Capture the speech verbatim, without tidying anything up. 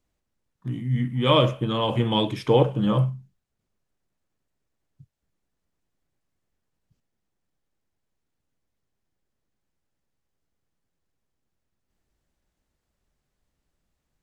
Ja, ich bin dann auch immer mal gestorben, ja.